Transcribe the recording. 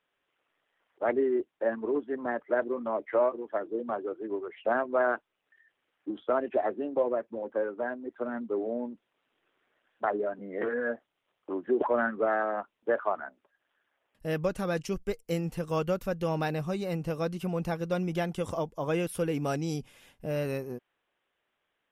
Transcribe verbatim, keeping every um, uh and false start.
ولی امروز این مطلب رو ناچار رو فضای مجازی گذاشتم و دوستانی که از این بابت معترضن میتونن به اون بیانیه رجوع کنن و بخوانند. با توجه به انتقادات و دامنه های انتقادی که منتقدان میگن که آقای سلیمانی